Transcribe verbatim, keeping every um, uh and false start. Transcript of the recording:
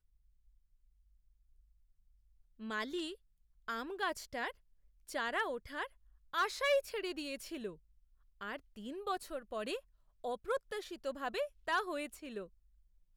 মালি আম গাছটার চারা ওঠার আশাই ছেড়ে দিয়েছিল আর তিন বছর পরে অপ্রত্যাশিতভাবে তা হয়েছিল।